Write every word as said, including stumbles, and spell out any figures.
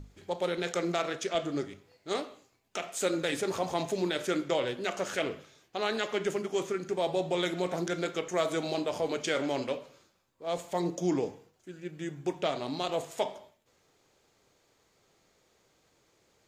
ba pare nekk ndar ci àdduna gi ah kat seen ndey seen xam-xam fu mu nekk seen doole ñàkk a xel xanaa ñàkk a jëfandikoo Serigne Touba boobu ba léegi moo tax ngeen nekk troisième monde xaw ma tiers monde waa fankulo fii di buttaana motherfuck